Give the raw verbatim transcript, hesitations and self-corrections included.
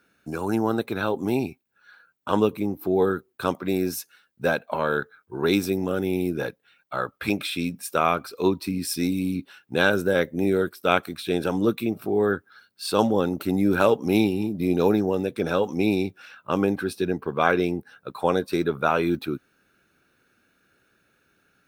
Know anyone that can help me? I'm looking for companies that are raising money, that are pink sheet stocks, O T C, NASDAQ, New York Stock Exchange. I'm looking for someone. Can you help me? Do you know anyone that can help me? I'm interested in providing a quantitative value to